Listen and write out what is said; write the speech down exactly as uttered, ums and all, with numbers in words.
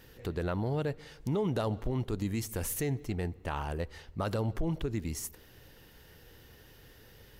dell'amore non da un punto di vista sentimentale, ma da un punto di vista